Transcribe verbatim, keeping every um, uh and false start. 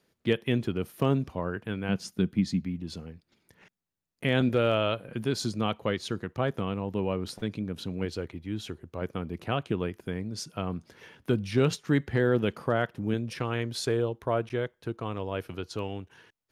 get into the fun part, and that's the P C B design. And uh, this is not quite CircuitPython, although I was thinking of some ways I could use CircuitPython to calculate things. Um, the Just Repair the Cracked Wind Chime Sale project took on a life of its own.